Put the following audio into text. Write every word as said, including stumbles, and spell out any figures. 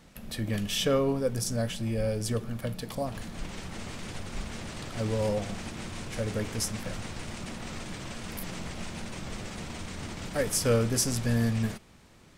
to again show that this is actually a zero point five tick clock, I will try to break this and fail. Alright, so this has been